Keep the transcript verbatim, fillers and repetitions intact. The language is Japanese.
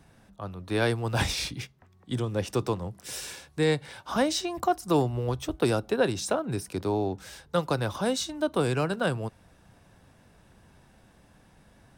あの出会いもないしいろんな人とので配信活動もちょっとやってたりしたんですけど、なんかね配信だと得られないもの